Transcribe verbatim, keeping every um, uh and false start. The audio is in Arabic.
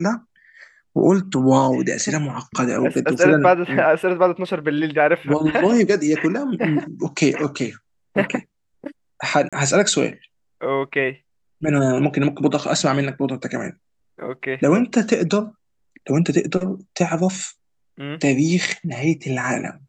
لا، وقلت واو دي اسئله معقده قوي أس- بجد اسئله بعد وفعلا. اسئله بعد اتناشر بالليل دي عارفها. والله بجد هي كلها م... م- اوكي اوكي اوكي. ح- هسألك سؤال. اوكي انا ممكن ممكن برضه اسمع منك برضه انت كمان. اوكي. لو انت تقدر لو انت تقدر تعرف امم تاريخ نهاية العالم